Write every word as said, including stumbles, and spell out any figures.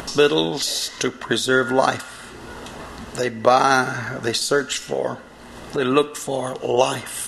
hospitals to preserve life. They buy, they search for, they look for life.